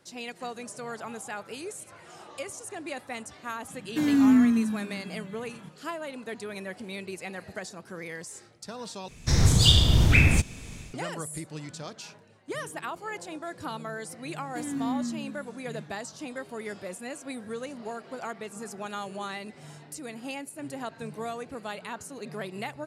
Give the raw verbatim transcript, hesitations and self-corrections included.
chain of clothing stores on the Southeast. It's just going to be a fantastic evening honoring these women and really highlighting what they're doing in their communities and their professional careers. Tell us all the yes. number of people you touch. Yes, the Alpharetta Chamber of Commerce. We are a small chamber, but we are the best chamber for your business. We really work with our businesses one-on-one to enhance them, to help them grow. We provide absolutely great network.